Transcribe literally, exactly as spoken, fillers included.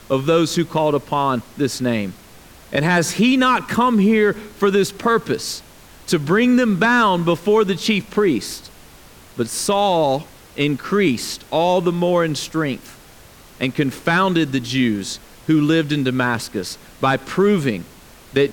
of those who called upon this name. And has he not come here for this purpose, to bring them bound before the chief priest? But Saul increased all the more in strength and confounded the Jews who lived in Damascus by proving that